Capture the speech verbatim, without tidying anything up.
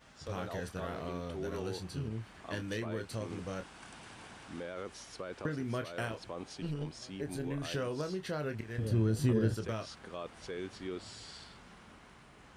so podcast that I uh, that I listened to, and they were talking about pretty much out. Mm-hmm. It's a new show. Let me try to get into yeah. it and see yeah. what it's about. Grad Celsius.